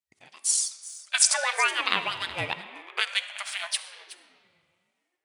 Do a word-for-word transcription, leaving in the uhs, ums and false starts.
It's, it's delivering an ironic